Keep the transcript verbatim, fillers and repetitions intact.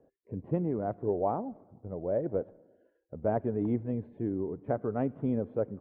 continue after a while. I've been away, but back in the evenings to chapter nineteen of Second